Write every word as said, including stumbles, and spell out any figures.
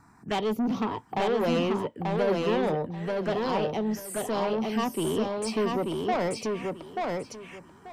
That is not that always, is not the, always goal, the goal, but I am so I am happy, so to, happy report, to report